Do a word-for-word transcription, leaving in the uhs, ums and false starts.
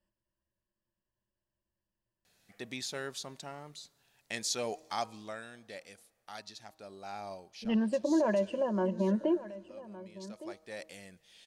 to be served sometimes. And so I've learned that if I just have to allow Yo no sé cómo lo habrá hecho la demás gente. And stuff like that, and